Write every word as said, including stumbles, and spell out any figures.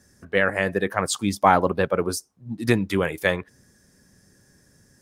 barehanded. It kind of squeezed by a little bit, but it was it didn't do anything.